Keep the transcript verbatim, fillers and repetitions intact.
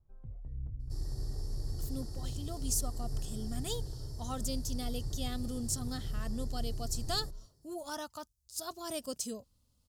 आफ्नो पहिलो विश्वकप खेलमा नै अर्जेन्टिनाले क्यामरुनसँग हार्नु परेपछि त ऊ अरकच्च परेको थियो।